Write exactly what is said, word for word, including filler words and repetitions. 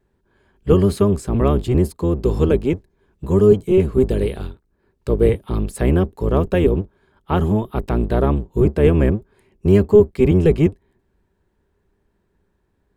ᱞᱚᱞᱚᱥᱚᱝ ᱥᱟᱢᱲᱟᱣ ᱡᱤᱱᱤᱥ ᱠᱚ ᱫᱚᱦᱚ ᱞᱟᱹᱜᱤᱫ ᱜᱚᱲᱚᱭᱤᱡ ᱮ ᱦᱩᱭ ᱫᱟᱲᱮᱭᱟᱜᱼᱟ, ᱛᱚᱵᱮ ᱟᱢ ᱥᱟᱭᱤᱱ ᱟᱯ ᱠᱚᱨᱟᱣ ᱛᱟᱭᱚᱢ ᱟᱨᱦᱚᱸ ᱟᱛᱟᱝ ᱫᱟᱨᱟᱢ ᱦᱩᱭ ᱛᱟᱭᱚᱢᱮᱢ ᱱᱤᱭᱟᱹ ᱠᱚ ᱠᱤᱨᱤᱧ ᱞᱟᱹᱜᱤᱫ